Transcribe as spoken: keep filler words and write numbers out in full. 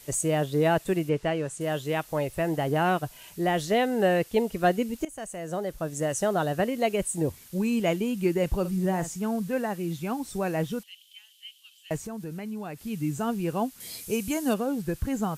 C H G A. Tous les détails au c h g a point f m. D'ailleurs, la GEM, euh, Kim, qui va débuter sa saison d'improvisation dans la vallée de la Gatineau. Oui, la Ligue d'improvisation de la région, soit la Joute d'improvisation de Maniwaki et des environs, est bien heureuse de présenter